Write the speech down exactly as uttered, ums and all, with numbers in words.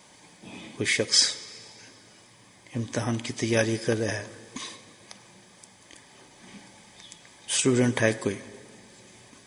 कोई शख्स इम्तिहान की तैयारी कर रहा है, स्टूडेंट है कोई,